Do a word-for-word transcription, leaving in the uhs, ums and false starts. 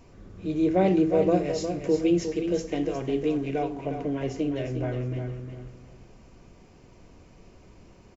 He defined livable as improving people's standard of living without compromising the environment.